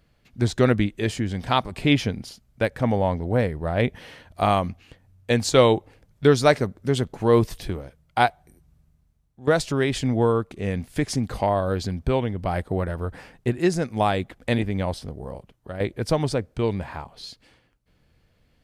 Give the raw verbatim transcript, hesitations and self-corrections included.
there's going to be issues and complications that come along the way, right? Um, and so there's like a there's a growth to it. I, restoration work and fixing cars and building a bike or whatever, it isn't like anything else in the world, right? It's almost like building a house.